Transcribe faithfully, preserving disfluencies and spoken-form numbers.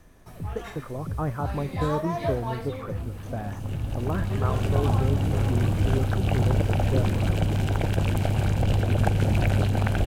Six o'clock, I had my third instalment of Christmas Fair. The last mouthful gave me food to a complete picture.